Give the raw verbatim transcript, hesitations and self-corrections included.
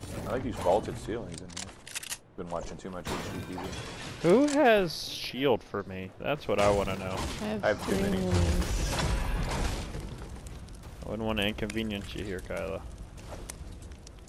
I like these vaulted ceilings in here. Been watching too much H D T V. Who has shield for me? That's what I want to know. I have, I have too many. I wouldn't want to inconvenience you here, Kyla.